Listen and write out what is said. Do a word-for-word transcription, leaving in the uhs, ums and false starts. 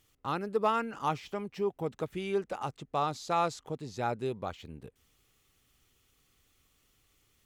آنندوان آشرم چھُ خۄد کفیل تہٕ اتھ چھِ پانژھ ساس کھۄتہٕ زِیٛادٕ باشندٕ۔